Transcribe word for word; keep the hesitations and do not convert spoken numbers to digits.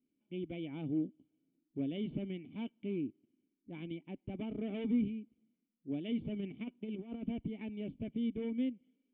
بيعه، وليس من حق يعني التبرع به، وليس من حق الورثة أن يستفيدوا منه،